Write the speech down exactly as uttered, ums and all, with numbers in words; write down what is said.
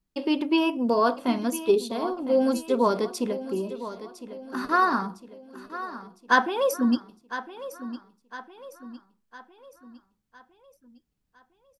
पीठ भी एक बहुत फेमस डिश है, वो मुझे बहुत अच्छी लगती है। हाँ। आपने नहीं सुनी?